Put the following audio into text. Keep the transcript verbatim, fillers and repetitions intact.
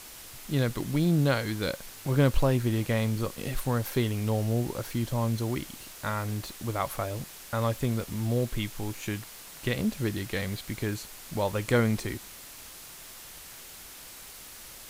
you know, but we know that we're going to play video games if we're feeling normal a few times a week and without fail. And I think that more people should get into video games because, well, they're going to.